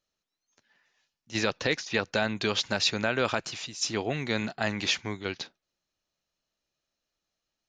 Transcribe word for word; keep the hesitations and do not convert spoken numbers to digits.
Dieser Text wird dann durch nationale Ratifizierungen eingeschmuggelt.